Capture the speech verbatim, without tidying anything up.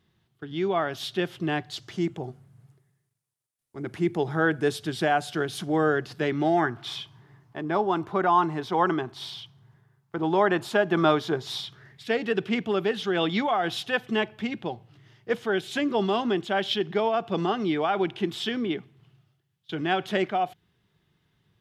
For you are a stiff-necked people. When the people heard this disastrous word, they mourned, and no one put on his ornaments. For the Lord had said to Moses, say to the people of Israel, you are a stiff-necked people. If for a single moment I should go up among you, I would consume you. So now take off